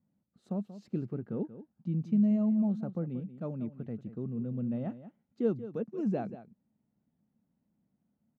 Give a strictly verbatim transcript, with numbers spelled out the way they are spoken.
Soft स्किलफोरखौ दिन्थिनायाव मावसाफोरनि गावनि फोथायथिखौ नुनो मोननाया जोबोद मोजां।